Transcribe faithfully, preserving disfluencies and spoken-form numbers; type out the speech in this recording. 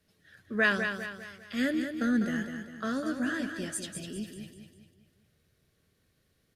Ralph and Fonda all arrived yesterday evening.